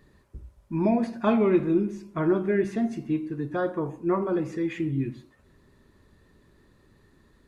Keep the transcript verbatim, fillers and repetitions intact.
Most algorithms are not very sensitive to the type of normalization used.